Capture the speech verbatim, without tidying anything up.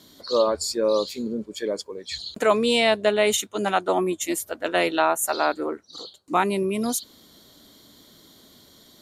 că ați fi în rând cu ceilalți colegi. Între o mie de lei și până la două mii cinci sute de lei la salariul brut. Bani în minus.